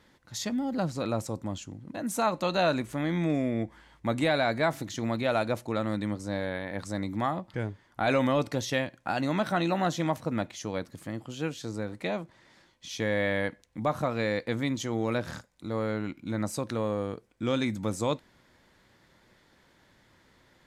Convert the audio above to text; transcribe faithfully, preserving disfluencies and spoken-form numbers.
קשה מאוד לעשות משהו. בן סער, אתה יודע, לפעמים הוא מגיע לאגף, וכשהוא מגיע לאגף כולנו יודעים איך זה, איך זה נגמר. כן. היה לו מאוד קשה. אני אומר לך, אני לא מאשים אף אחד מהקישור ההתקפי, אני חושב שזה הרכב, שבחר הבין שהוא הולך לנסות לא, לא להתבזות.